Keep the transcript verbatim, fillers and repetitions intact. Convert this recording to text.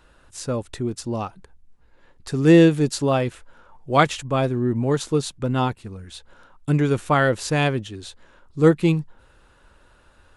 itself to its lot, to live its life watched by the remorseless binoculars, under the fire of savages, lurking